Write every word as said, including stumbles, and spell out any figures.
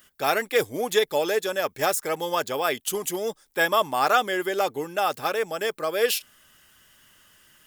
કારણ કે હું જે કોલેજ અને અભ્યાસક્રમોમાં જવા ઇચ્છું છું, તેમાં મારા મેળવેલા ગુણના આધારે મને પ્રવેશ